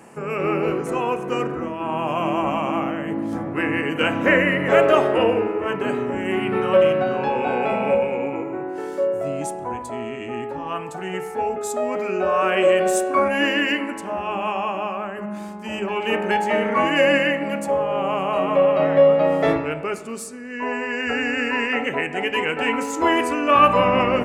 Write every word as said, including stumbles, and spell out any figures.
Of the rye, with a hey and a ho and a hey nonny no, these pretty country folks would lie in springtime, the only pretty ring time, and best to sing, hey ding a ding a ding, sweet lover,